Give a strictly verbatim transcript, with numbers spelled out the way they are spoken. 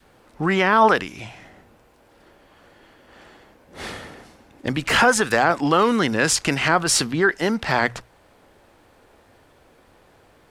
reality. And because of that, loneliness can have a severe impact